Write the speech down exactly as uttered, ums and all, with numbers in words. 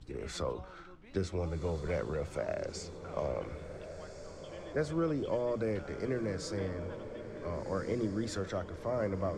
Yeah, so just wanted to go over that real fast. Um, that's really all that the internet's saying, uh, or any research I could find about